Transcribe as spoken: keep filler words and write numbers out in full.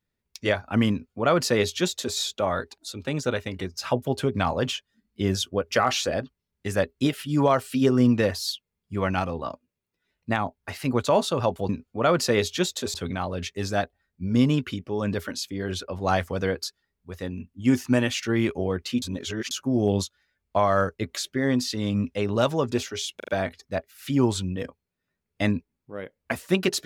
Yeah, I mean, what I would say is just to start, some things that I think it's helpful to acknowledge is what Josh said, is that if you are feeling this, you are not alone. Now, I think what's also helpful, what I would say is just to, to acknowledge is that many people in different spheres of life, whether it's within youth ministry or teaching or schools, are experiencing a level of disrespect that feels new. And right. I think it's